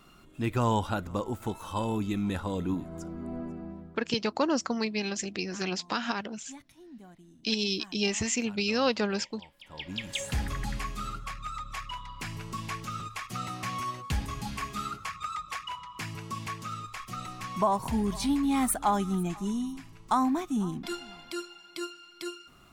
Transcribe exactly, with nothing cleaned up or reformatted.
نگاهت به افقهای مه‌آلود. Porque yo conozco muy bien los silbidos de los pájaros. Y, y ese silbido yo lo escucho. با خورجینی از آیینگی آمدیم